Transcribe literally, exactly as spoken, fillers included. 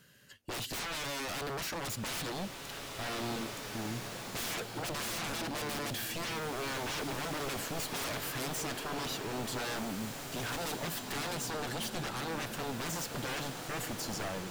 Ja, ich glaube, eine Mischung aus beidem. Ähm, mhm. Mittlerweile redet man ja mit vielen äh, Leuten rund um den Fußball, auch Fans natürlich, und ähm, die haben dann oft gar nicht so eine richtige Ahnung davon, was es bedeutet, Profi zu sein.